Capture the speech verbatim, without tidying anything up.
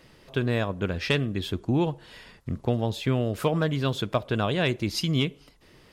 Partenaire de la chaîne des secours, une convention formalisant ce partenariat a été signée